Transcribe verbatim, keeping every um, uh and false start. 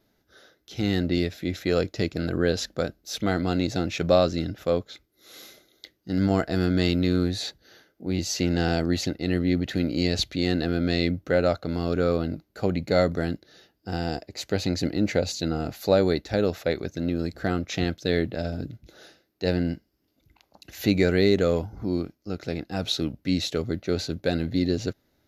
candy if you feel like taking the risk, but smart money's on Shahbazyan, folks. In more M M A news, we've seen a recent interview between E S P N M M A Brett Okamoto and Cody Garbrandt uh, expressing some interest in a flyweight title fight with the newly crowned champ there, uh, Devin Figueiredo, who looked like an absolute beast over Joseph Benavidez.